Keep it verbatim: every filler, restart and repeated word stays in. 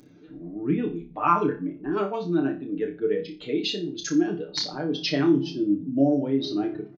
it really bothered me. Now, it wasn't that I didn't get a good education. It was tremendous. I was challenged in more ways than I could